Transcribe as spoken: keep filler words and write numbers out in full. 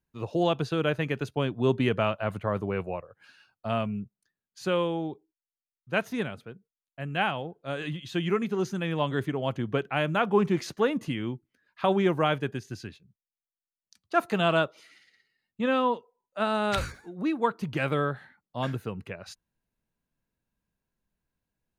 the whole episode, I think, at this point will be about Avatar: The Way of Water. Um, so that's the announcement. And now, uh, so you don't need to listen any longer if you don't want to, but I am now going to explain to you how we arrived at this decision. Jeff Cannata, you know, uh, we worked together on the Filmcast.